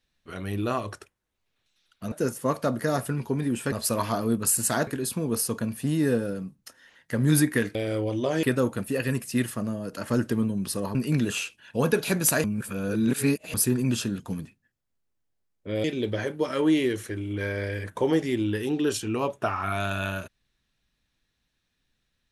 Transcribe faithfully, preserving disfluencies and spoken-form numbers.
ببقى مايل لها اكتر. انت اتفرجت قبل كده على فيلم كوميدي مش فاكر بصراحه قوي، بس ساعات كان اسمه، بس هو كان فيه آه، كان ميوزيكال أه والله. كده، وكان فيه اغاني كتير، فانا اتقفلت منهم بصراحه من انجلش. هو انت بتحب ساعات في اللي في ممثلين انجلش الكوميدي؟ أه اللي بحبه قوي في الكوميدي الانجليش اللي هو بتاع